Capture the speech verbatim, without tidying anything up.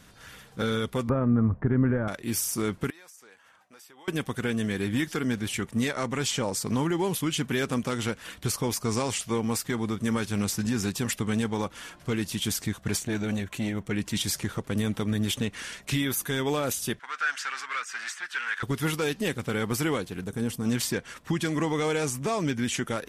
По данным Кремля из прессы, на сегодня, по крайней мере, Виктор Медведчук не обращался. Но в любом случае, при этом также Песков сказал, что в Москве будут внимательно следить за тем, чтобы не было политических преследований в Киеве, политических оппонентов нынешней киевской власти. Попытаемся разобраться действительно, как утверждают некоторые обозреватели, да, конечно, не все. Путин, грубо говоря, сдал Медведчука